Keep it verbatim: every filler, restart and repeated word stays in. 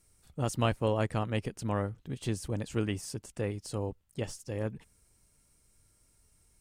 That's my fault. I can't make it tomorrow, which is when it's released, so today or yesterday.